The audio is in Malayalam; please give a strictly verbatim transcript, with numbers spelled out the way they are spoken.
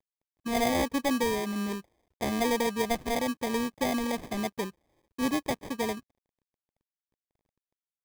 ന്യായാധിപന്റെ മുന്നിൽ തങ്ങളുടെ വ്യവഹാരം തെളിയിക്കാനുള്ള ശ്രമത്തിൽ ഇരു കക്ഷികളും